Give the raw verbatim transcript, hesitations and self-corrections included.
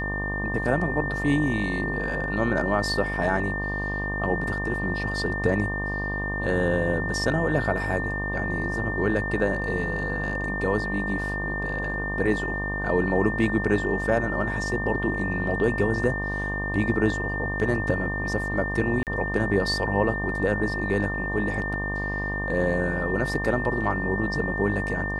انت كلامك برضو فيه آه، نوع من انواع الصحة يعني، او بتختلف من شخص للتاني. آه، بس انا هقول لك على حاجة، يعني زي ما بقول لك كده، آه، الجواز بيجي في- ب- برزقه، او المولود بيجي برزقه فعلا. او انا حسيت برضو ان موضوع الجواز ده بيجي برزقه ربنا. انت ما مسافة ما بتنوي ربنا بيسرها لك، وتلاقي الرزق جاي لك من كل حتة. آه، ونفس الكلام برضو مع المولود زي ما بقول لك يعني.